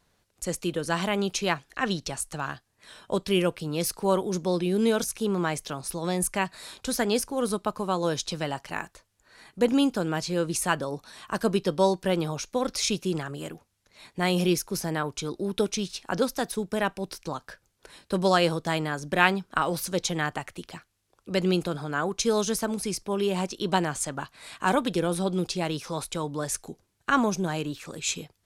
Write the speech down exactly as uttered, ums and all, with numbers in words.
cesty do zahraničia a víťazstvá. O tri roky neskôr už bol juniorským majstrom Slovenska, čo sa neskôr zopakovalo ešte veľakrát. Badminton Matejovi sadol, ako by to bol pre neho šport šitý na mieru. Na ihrisku sa naučil útočiť a dostať súpera pod tlak. To bola jeho tajná zbraň a osvedčená taktika. Badminton ho naučil, že sa musí spoliehať iba na seba a robiť rozhodnutia rýchlosťou blesku. A možno aj rýchlejšie.